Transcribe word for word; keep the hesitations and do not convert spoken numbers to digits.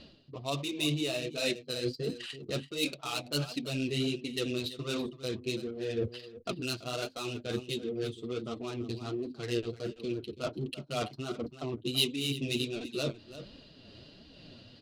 Hobby में ही आएगा एक तरह से। अब तो एक आदत सी बन गई है कि जब मैं सुबह उठ करके जो है अपना सारा काम करके जो है सुबह भगवान के सामने खड़े होकर के उनकी प्रा उनकी प्रार्थना करता हूँ। तो ये भी एक मेरी मतलब